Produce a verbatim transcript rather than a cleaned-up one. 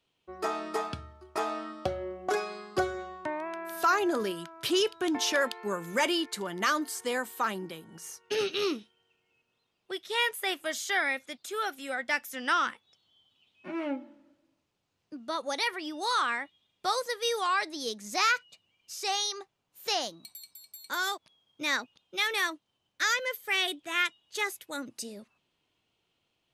Finally, Peep and Chirp were ready to announce their findings. We can't say for sure if the two of you are ducks or not. But whatever you are, both of you are the exact same thing. Oh, no, no, no. I'm afraid that just won't do.